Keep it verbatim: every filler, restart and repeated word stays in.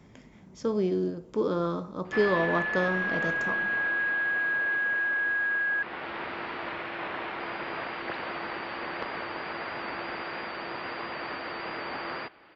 so we put a a pail of water at the top.